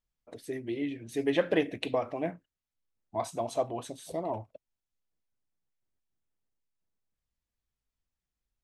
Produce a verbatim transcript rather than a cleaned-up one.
A cerveja. Cerveja preta que botam, né? Nossa, dá um sabor sensacional.